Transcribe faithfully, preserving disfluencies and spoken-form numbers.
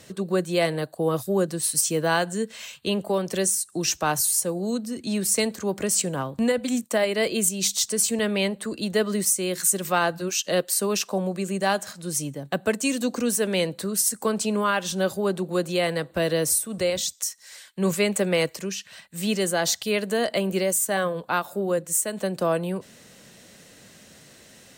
do Guadiana com a Rua da Sociedade encontra-se o Espaço Saúde e o Centro Operacional. Na bilheteira existe estacionamento e W C reservados a pessoas com mobilidade reduzida. A partir do cruzamento, se continuares na Rua do Guadiana para Sudeste, noventa metros, viras à esquerda em direção à Rua de Santo António.